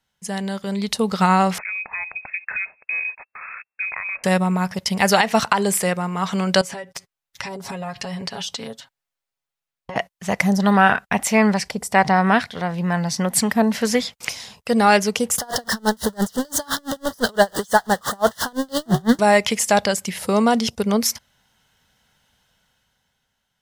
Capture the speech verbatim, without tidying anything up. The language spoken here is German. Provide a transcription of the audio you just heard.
Designerin, Lithograf, selber Marketing. Also einfach alles selber machen und dass halt kein Verlag dahinter steht. Kannst du nochmal erzählen, was Kickstarter macht oder wie man das nutzen kann für sich? Genau, also Kickstarter kann man für ganz viele Sachen benutzen oder ich sag mal Crowdfunding, mhm. weil Kickstarter ist die Firma, die ich benutzt